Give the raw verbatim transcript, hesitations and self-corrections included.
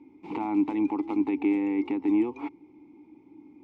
tan, tan importante que, que ha tenido.